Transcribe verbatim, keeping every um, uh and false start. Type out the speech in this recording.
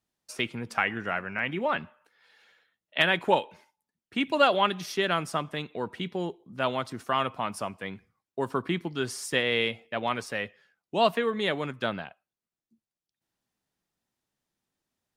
taking the Tiger Driver ninety-one. And I quote, people that wanted to shit on something, or people that want to frown upon something, or for people to say, that want to say, well, if it were me, I wouldn't have done that.